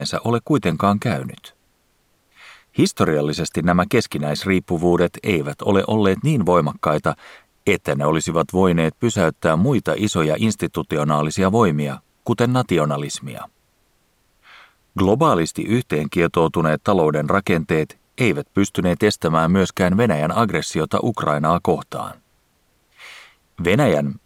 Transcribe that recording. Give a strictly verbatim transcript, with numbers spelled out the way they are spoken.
ole kuitenkaan käynyt. Historiallisesti nämä keskinäisriippuvuudet eivät ole olleet niin voimakkaita, että ne olisivat voineet pysäyttää muita isoja institutionaalisia voimia, kuten nationalismia. Globaalisti yhteenkietoutuneet talouden rakenteet eivät pystyneet estämään myöskään Venäjän aggressiota Ukrainaa kohtaan. Venäjän